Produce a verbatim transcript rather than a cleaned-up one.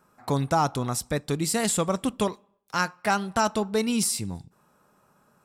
raccontato un aspetto di sé e soprattutto ha cantato benissimo.